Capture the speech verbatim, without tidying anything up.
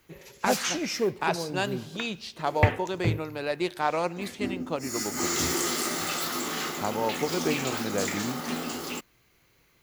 از چی شد که اصلا هیچ توافق بین المللی قرار نیست که این کاری رو بکنید. توافق بین المللی